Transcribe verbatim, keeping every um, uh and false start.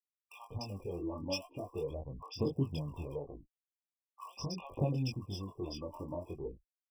Commentary on Mark chapter eleven, verses one to eleven. Christ coming into Jerusalem met remarkably.